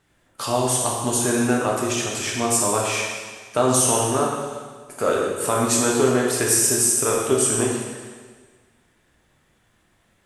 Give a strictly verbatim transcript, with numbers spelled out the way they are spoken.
Kaos atmosferinden ateş, çatışma, savaştan sonra Farming Simulator'un hep sessiz sessiz traktör sürmek